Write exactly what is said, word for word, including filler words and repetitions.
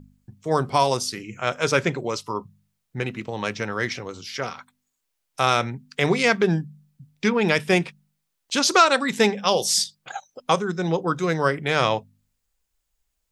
foreign policy, uh, as I think it was for many people in my generation, was a shock. Um, and we have been doing, I think, just about everything else other than what we're doing right now